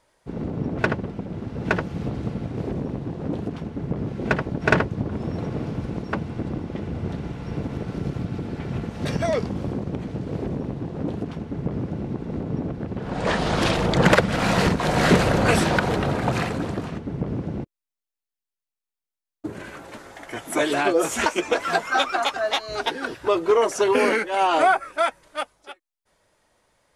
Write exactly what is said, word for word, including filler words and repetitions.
Cazzellazzo! Ma grossa come una casa!